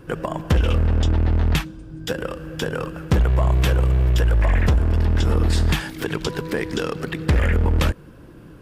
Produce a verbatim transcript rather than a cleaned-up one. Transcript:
The bomb fed up, fed up, fed up, fed up, bomb fed up, fed up, bomb fed up with the drugs, fed up with the fake love, but the gun in my brain.